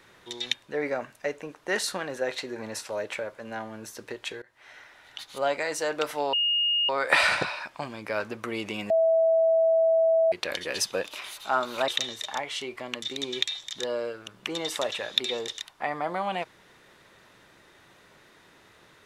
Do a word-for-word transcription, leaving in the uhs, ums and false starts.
There we go. I think this one is actually the Venus flytrap, and that one's the picture. Like I said before, oh my god, the breathing and the retard, guys. But um, like one is actually gonna be the Venus flytrap, because I remember when I